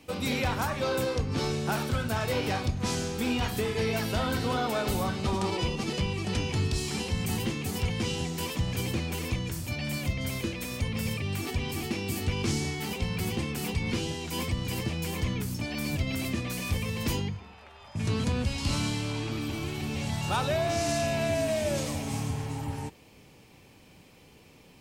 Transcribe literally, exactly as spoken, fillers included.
O dia raiou, astro na areia, minha sereia São João é o amor. Valeu!